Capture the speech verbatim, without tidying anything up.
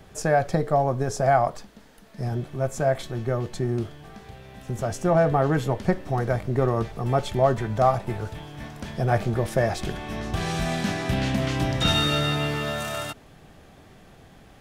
Say I take all of this out, and let's actually go to, since I still have my original pick point, I can go to a, a much larger dot here, and I can go faster.